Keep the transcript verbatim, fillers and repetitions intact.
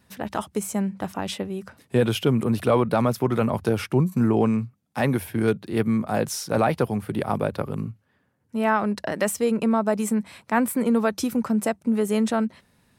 vielleicht auch ein bisschen der falsche Weg. Ja, das stimmt. Und ich glaube, damals wurde dann auch der Stundenlohn eingeführt, eben als Erleichterung für die Arbeiterinnen. Ja, und deswegen immer bei diesen ganzen innovativen Konzepten, wir sehen schon,